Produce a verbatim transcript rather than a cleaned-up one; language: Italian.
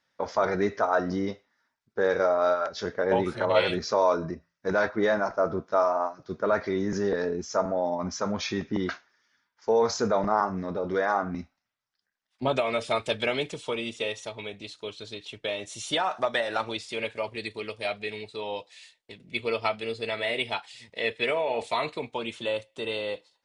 o fare dei tagli per eh, cercare di Ok. ricavare dei soldi. E da qui è nata tutta, tutta la crisi e siamo- ne siamo usciti forse da un anno, da due anni. Madonna santa, è veramente fuori di testa come discorso se ci pensi. Sia, vabbè, la questione proprio di quello che è avvenuto, eh, di quello che è avvenuto in America, eh, però fa anche un po' riflettere